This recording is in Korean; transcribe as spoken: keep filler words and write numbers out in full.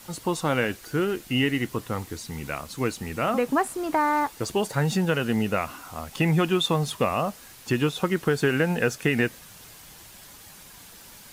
스포츠 하이라이트 이혜리 리포터와 함께했습니다. 수고했습니다. 네, 고맙습니다. 자, 스포츠 단신 전해드립니다. 아, 김효주 선수가 제주 서귀포에서 열린 에스케이넷